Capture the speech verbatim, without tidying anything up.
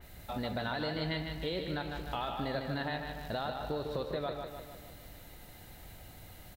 आपने बना लेने हैं। एक नक्श आपने रखना है रात को सोते वक्त